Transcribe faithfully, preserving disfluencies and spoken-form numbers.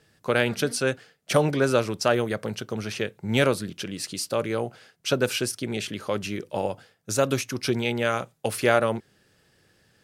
Koreańczycy ciągle zarzucają Japończykom, że się nie rozliczyli z historią, przede wszystkim jeśli chodzi o zadośćuczynienia ofiarom.